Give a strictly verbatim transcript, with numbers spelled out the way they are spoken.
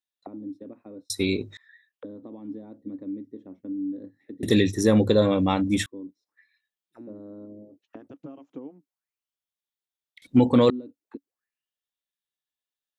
أتعلّم سباحة بس آآ طبعًا زي عادتي ما كمّلتش عشان حتّة الالتزام وكده ما عنديش خالص. ف إمم. يعني أنت بتعرف تعوم؟ ممكن أقول لك